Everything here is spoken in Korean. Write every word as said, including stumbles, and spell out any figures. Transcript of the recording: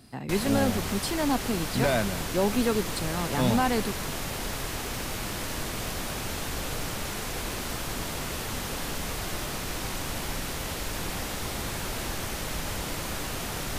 요즘은 네. 그 붙이는 핫팩 있죠? 네, 네. 여기저기 붙여요. 양말에도 어.